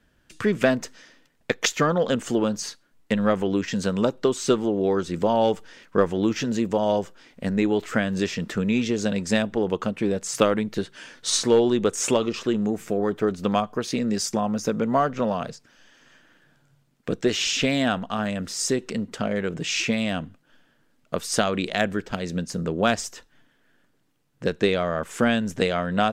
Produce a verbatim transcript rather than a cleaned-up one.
prevent external influence in revolutions and let those civil wars evolve, revolutions evolve, and they will transition. Tunisia is an example of a country that's starting to slowly but sluggishly move forward towards democracy, and the Islamists have been marginalized. But this sham, I am sick and tired of the sham of Saudi advertisements in the West, that they are our friends, they are not.